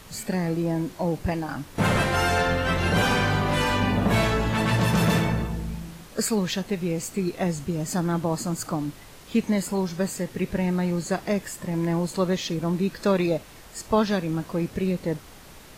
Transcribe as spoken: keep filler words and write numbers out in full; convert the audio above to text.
Australian Opena. Slušate vijesti S B S-a na bosanskom. Hitne službe se pripremaju za ekstremne uslove širom Viktorije s požarima koji prijete